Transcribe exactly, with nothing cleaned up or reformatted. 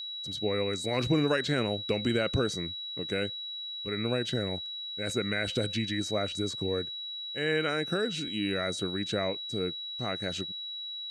some spoilers. As long as you put it in the right channel, don't be that person, okay? Put it in the right channel. That's at mash.gg slash Discord. And I encourage you guys to reach out to Podcasters